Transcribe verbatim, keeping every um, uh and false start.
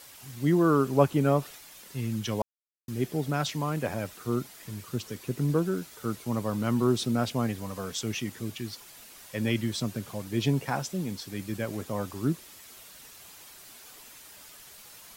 we were lucky enough in July Naples Mastermind to have Kurt and Krista Kippenberger. Kurt's one of our members of Mastermind. He's one of our associate coaches, and they do something called vision casting. And so they did that with our group.